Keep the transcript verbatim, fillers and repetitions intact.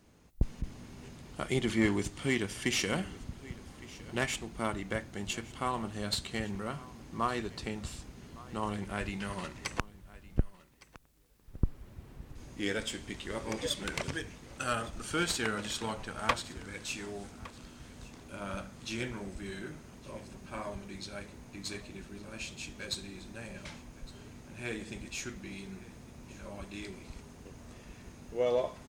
Uh, interview with Peter Fisher, National Party backbencher, Parliament House, Canberra, May the tenth, nineteen eighty-nine. Yeah, that should pick you up. I'll just move it a bit. Uh, the first area I'd just like to ask you about your uh, general view of the Parliament exec- executive relationship as it is now, and how you think it should be, in, you know, ideally. Well,